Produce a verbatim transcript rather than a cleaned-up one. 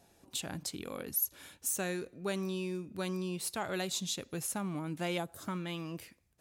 to yours. So when you when you start a relationship with someone, they are coming